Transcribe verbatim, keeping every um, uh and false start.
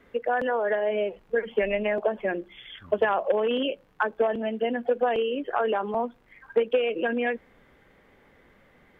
a la hora de inversión en educación. O sea, hoy, actualmente en nuestro país, hablamos de que la universidad